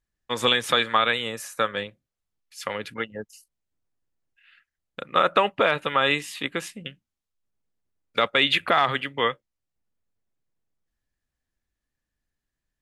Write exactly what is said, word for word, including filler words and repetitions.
Os lençóis maranhenses também, que são muito bonitos. Não é tão perto, mas fica assim. Dá pra ir de carro, de boa.